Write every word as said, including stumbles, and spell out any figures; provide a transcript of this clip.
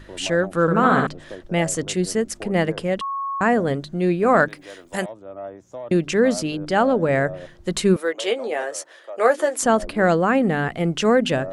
Hampshire, Vermont, Massachusetts, Connecticut, Island, New York, Pennsylvania, New Jersey, Delaware, the two Virginias, North and South Carolina, and Georgia